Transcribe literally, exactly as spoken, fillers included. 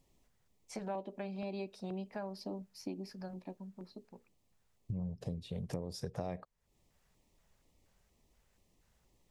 Se volto para engenharia química ou se eu sigo estudando para concurso público. Não entendi. Então você está